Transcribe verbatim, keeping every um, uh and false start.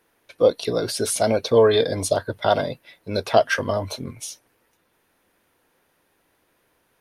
Tuberculosis Sanatoria in Zakopane in the Tatra Mountains.